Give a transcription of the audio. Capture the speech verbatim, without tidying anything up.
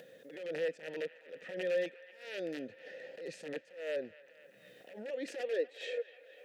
We're going here to have a look at the Premier League, and it's the return of Robbie Savage.